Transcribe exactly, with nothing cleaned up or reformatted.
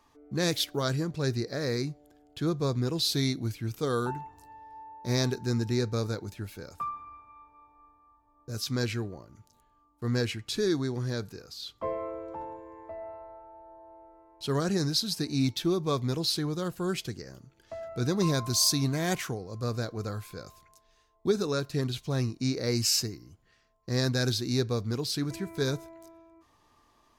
Next, write him play the A, two above middle C with your third, and then the D above that with your fifth. That's measure one. For measure two, we will have this. So right here, this is the E, two above middle C with our first again, but then we have the C natural above that with our fifth. With the left hand is playing E A C, and that is the E above middle C with your fifth,